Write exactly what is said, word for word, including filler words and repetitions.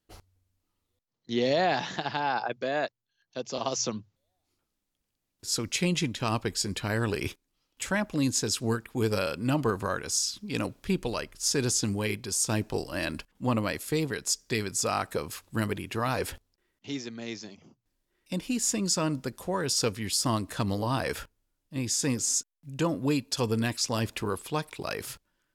Yeah, I bet. That's awesome. So changing topics entirely, Trampolines has worked with a number of artists, you know, people like Citizen Wade, Disciple, and one of my favorites, David Zock of Remedy Drive. He's amazing. And he sings on the chorus of your song, Come Alive. And he sings, don't wait till the next life to reflect life.